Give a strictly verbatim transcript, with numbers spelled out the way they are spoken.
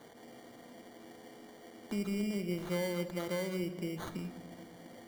ирина веселые дворовые песни